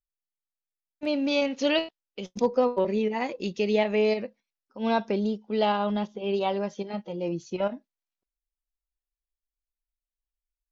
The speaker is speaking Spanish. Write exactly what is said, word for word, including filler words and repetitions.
Bien, bien, solo es un poco aburrida y quería ver como una película, una serie, algo así en la televisión.